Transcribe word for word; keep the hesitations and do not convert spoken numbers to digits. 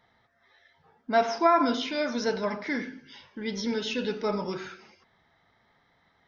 Ma foi, monsieur, vous êtes vaincu, lui dit Monsieur de Pomereux.